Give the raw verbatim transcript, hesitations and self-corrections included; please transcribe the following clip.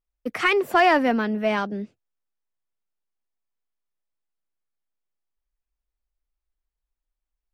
Ich will kein Feuerwehrmann werden.